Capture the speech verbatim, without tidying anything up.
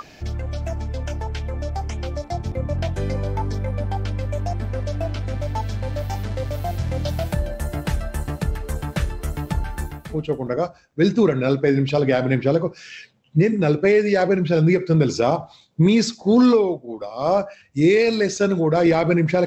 కూర్చోకుండా వెళ్తూ రండి నలభై ఐదు నిమిషాలకు యాభై నిమిషాలకు. నేను నలభై ఐదు యాభై నిమిషాలు ఎందుకు చెప్తాను తెలుసా? మీ స్కూల్లో కూడా ఏ లెసన్ కూడా యాభై నిమిషాల